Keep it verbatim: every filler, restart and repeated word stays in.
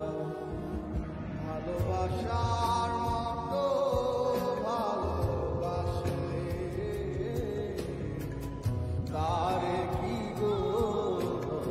ভালোবাসার মতো ভালোবাসলে তারে কি গো